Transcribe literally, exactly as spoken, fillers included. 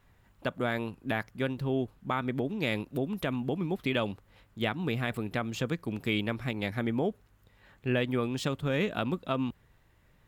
Tập đoàn đạt doanh thu ba mươi bốn nghìn bốn trăm bốn mươi mốt tỷ đồng, giảm mười hai phần trăm so với cùng kỳ năm hai nghìn không trăm hai mươi mốt. Lợi nhuận sau thuế ở mức âm